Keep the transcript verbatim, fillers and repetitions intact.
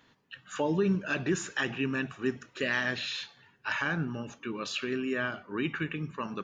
Following a disagreement with Cash, Ahern moved to Australia, retreating from the